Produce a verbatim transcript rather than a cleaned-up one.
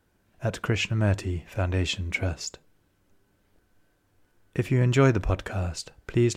at Krishnamurti Foundation Trust. If you enjoy the podcast, please